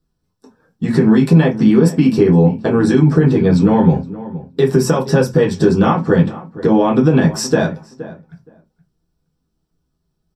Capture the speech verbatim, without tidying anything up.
You can reconnect the U S B cable and resume printing as normal. If the self-test page does not print, go on to the next step.